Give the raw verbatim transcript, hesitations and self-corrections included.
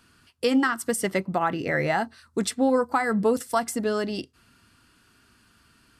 in that specific body area, which will require both flexibility